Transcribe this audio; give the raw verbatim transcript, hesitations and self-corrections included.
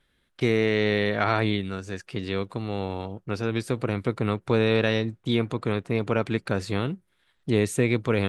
Que, ay, no sé, es que yo como, ¿no se has visto, por ejemplo, que uno puede ver ahí el tiempo que uno tiene por aplicación? Y este que, por ejemplo,